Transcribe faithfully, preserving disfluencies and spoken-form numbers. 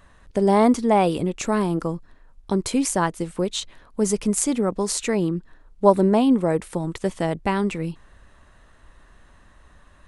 The land lay in a triangle, on two sides of which was a considerable stream, while the main road formed the third boundary.